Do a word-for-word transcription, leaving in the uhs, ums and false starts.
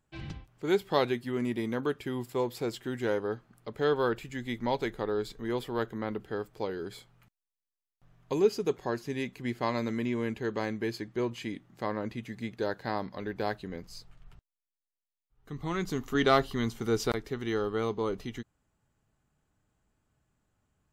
For this project you will need a number two Phillips head screwdriver, a pair of our Teacher Geek multi-cutters, and we also recommend a pair of pliers. A list of the parts needed can be found on the Mini Wind Turbine Basic Build Sheet found on Teacher Geek dot com under Documents. Components and free documents for this activity are available at Teacher